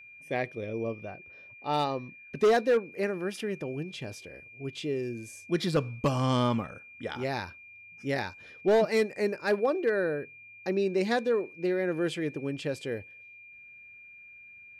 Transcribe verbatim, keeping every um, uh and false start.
Exactly. I love that. Um, but they had their anniversary at the Winchester, which is... Which is a bummer. Yeah. Yeah. Yeah. Well, and, and I wonder... I mean, they had their, their anniversary at the Winchester...